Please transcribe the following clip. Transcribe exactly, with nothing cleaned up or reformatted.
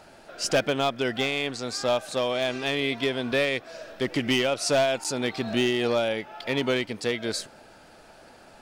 stepping up their games and stuff. So, and any given day, there could be upsets, and it could be like anybody can take this